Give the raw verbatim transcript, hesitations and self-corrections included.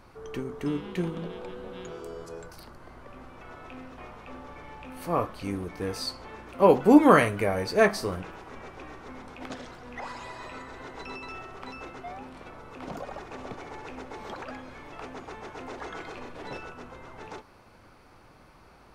Do do do. Fuck you with this. Oh, boomerang guys, excellent.